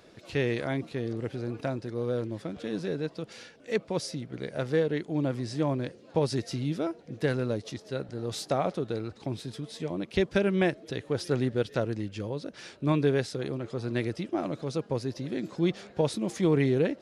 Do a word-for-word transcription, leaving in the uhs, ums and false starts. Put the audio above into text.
che anche il rappresentante del governo francese ha detto è possibile avere una visione positiva della laicità dello Stato, della Costituzione, che permette questa libertà religiosa, non deve essere una cosa negativa ma una cosa positiva in cui possono fiorire